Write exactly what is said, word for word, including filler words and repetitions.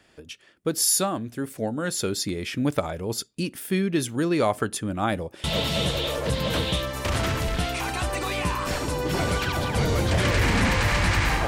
But some, through former association with idols, eat food as really offered to an idol.